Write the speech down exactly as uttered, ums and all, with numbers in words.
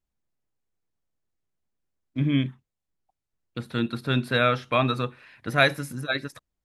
Mhm. Das tönt, das tönt sehr spannend. Also, das heißt, das ist eigentlich das.